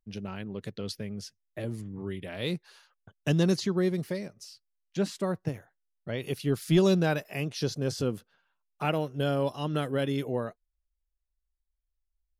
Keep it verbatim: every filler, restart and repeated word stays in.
Janine look at those things every day. And then it's your raving fans. Just start there, right? If you're feeling that anxiousness of, I don't know, I'm not ready, or